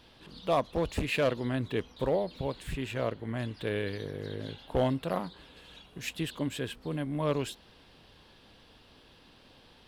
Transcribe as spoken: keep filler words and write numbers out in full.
Da, pot fi și argumente pro, pot fi și argumente contra. Știți cum se spune, mărul